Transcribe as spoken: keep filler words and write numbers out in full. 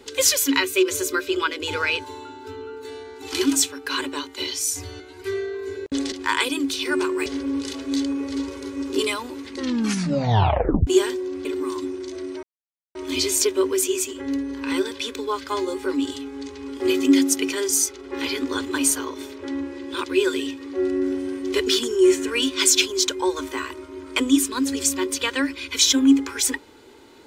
It's just an essay Missus Murphy wanted me to write. I almost forgot about this. I didn't care about writing. You know? Yeah, I did it wrong. I just did what was easy. I let people walk all over me. And I think that's because I didn't love myself. Not really. But meeting you three has changed all of that. And these months we've spent together have shown me the person